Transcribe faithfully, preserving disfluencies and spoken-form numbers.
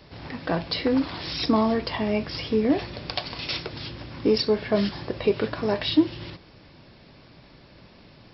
I've got two smaller tags here. These were from the paper collection.